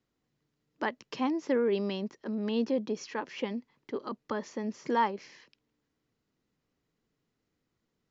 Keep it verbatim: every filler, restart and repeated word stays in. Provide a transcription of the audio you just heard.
But cancer remains a major disruption to a person's life.